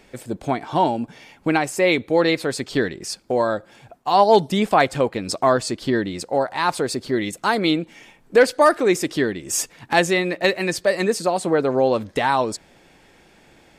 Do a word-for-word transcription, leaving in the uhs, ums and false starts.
the point home when I say Bored Apes are securities, or all DeFi tokens are securities, or apps are securities. I mean, they're sparkly securities, as in, and, and this is also where the role of DAOs